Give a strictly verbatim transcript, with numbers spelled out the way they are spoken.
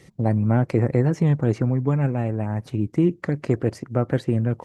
La animada, que esa, esa sí me pareció muy buena, la de la chiquitica que persi- va persiguiendo al